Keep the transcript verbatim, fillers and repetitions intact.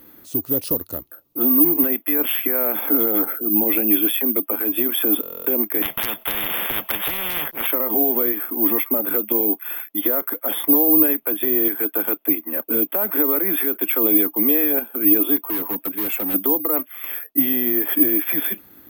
Суквячорка. Ну, найперш я, можа, не зусім бы пагадзіўся з ацэнкай гэтай падзеі шараговай ужо шмат гадоў, як асноўнай падзеяй гэтага тыдня. Так гаварыць гэты чалавек умее, язык у яго падвешаны добра, і фізычна